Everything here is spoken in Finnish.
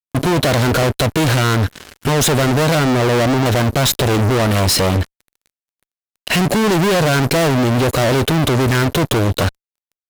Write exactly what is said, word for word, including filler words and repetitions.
puutarhan kautta pihaan, nousevan verannalle ja menevän pastorin huoneeseen. Hän kuuli vieraan käynnin, joka oli tuntuvinaan tutulta.